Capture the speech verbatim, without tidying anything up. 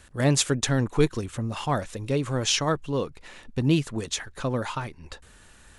Ransford turned quickly from the hearth and gave her a sharp look, beneath which her color heightened.